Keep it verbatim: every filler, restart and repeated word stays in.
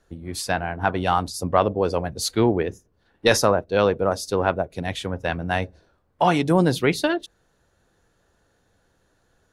youth centre and have a yarn to some brother boys I went to school with. Yes, I left early, but I still have that connection with them. And they, oh, you're doing this research?